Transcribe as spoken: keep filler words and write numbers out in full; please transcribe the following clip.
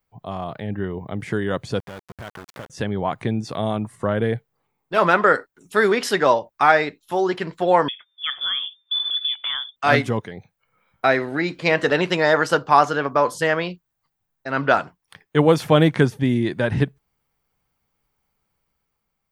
uh, Andrew, I'm sure you're upset that the Packers cut Sammy Watkins on Friday. No, remember, three weeks ago, I fully conformed. I'm I, joking. I recanted anything I ever said positive about Sammy, and I'm done. It was funny because the that hit